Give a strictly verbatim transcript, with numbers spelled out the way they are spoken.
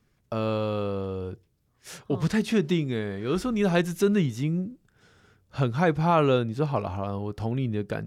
呃，我不太确定哎，有的时候你的孩子真的已经很害怕了，你说好了好了，我同理你的感